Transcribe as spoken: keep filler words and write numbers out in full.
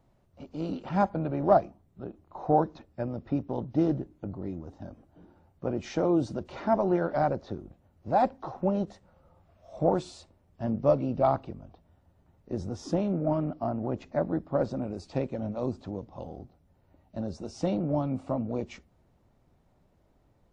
he happened to be right. The court and the people did agree with him. But it shows the cavalier attitude. That quaint horse and buggy document is the same one on which every president has taken an oath to uphold, and is the same one from which